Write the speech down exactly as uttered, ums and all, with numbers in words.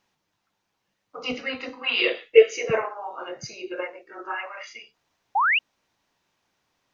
Ond i ddweud y gwir, beth sydd ar ôl yn y tŷ fyddai'n ddigon da i werthu.